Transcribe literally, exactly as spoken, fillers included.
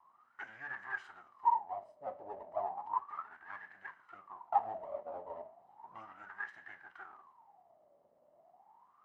university, so that's not the way the government looked at it. They needed to get people, everybody, all the new university people to